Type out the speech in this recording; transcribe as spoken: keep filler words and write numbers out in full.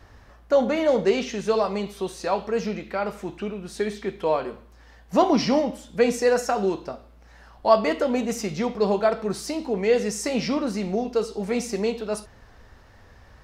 Também não deixe o isolamento social prejudicar o futuro do seu escritório. Vamos juntos vencer essa luta. A O A B também decidiu prorrogar por cinco meses sem juros e multas o vencimento das